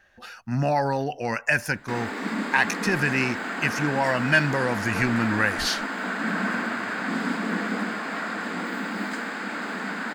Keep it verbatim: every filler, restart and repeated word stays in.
moral or ethical activity if you are a member of the human race.